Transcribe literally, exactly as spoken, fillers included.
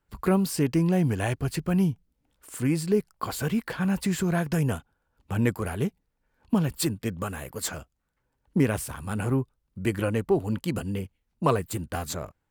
क्रम सेटिङलाई मिलाएपछि पनि फ्रिजले कसरी खाना चिसो राख्दैन भन्ने कुराले मलाई चिन्तित बनाएको छ। मेरा सामानहरू बिग्रने पो हुन् कि भन्ने मलाई चिन्ता छ।